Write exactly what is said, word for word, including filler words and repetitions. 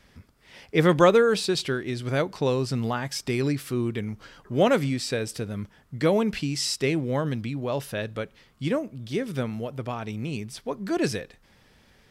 If a brother or sister is without clothes and lacks daily food, and one of you says to them, "Go in peace, stay warm and be well fed," but you don't give them what the body needs, what good is it?